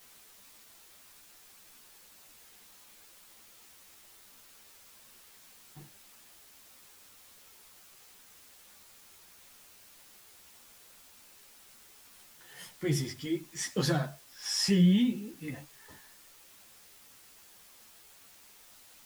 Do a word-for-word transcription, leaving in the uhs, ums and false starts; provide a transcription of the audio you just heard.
Pues es que, o sea, sí, eh,